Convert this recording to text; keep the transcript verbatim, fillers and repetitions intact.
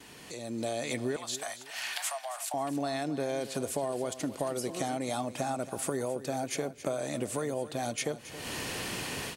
in, uh, in real estate. From our farmland uh, to the far western part of the county, Allentown, up to Freehold Township, uh, into Freehold Township.